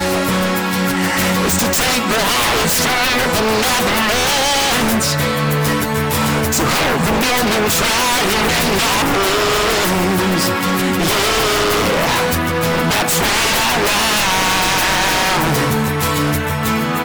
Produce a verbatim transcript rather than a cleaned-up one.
is to take the highest turn that never ends, to hold the million flying in my arms. Yeah, that's right now.